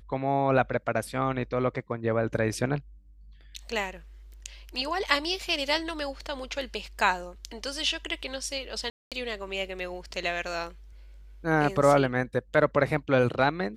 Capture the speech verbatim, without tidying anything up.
como la preparación y todo lo que conlleva el tradicional. Claro. Igual a mí en general no me gusta mucho el pescado. Entonces yo creo que no sé, o sea, no sería una comida que me guste, la verdad, Ah, en sí. probablemente, pero por ejemplo el ramen